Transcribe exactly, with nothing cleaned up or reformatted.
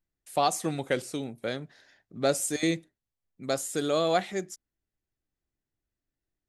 في عصر ام كلثوم، فاهم؟ بس ايه، بس اللي هو واحد